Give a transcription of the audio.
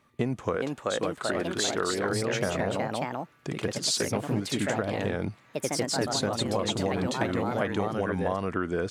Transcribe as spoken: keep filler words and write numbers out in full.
input. Input. So I've created a stereo, stereo channel, channel, channel that gets a signal from the two-track in. It sends one and two. I don't want to monitor this.